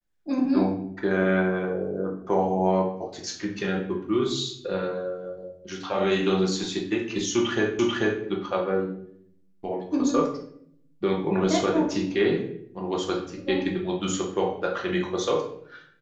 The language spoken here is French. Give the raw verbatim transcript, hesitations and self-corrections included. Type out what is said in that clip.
Donc, Mhm. euh, pour, pour t'expliquer un peu plus, euh, je travaille dans une société qui sous-traite, sous-traite le travail pour Mhm. Microsoft. Donc, on reçoit des D'accord. tickets, on reçoit des tickets qui demandent du support d'après Microsoft.